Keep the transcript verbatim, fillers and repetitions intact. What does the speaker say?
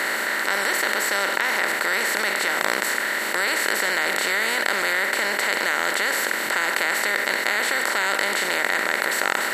On this episode, I have Grace McJones. Grace is a Nigerian-American technologist, podcaster, and Azure cloud engineer at Microsoft.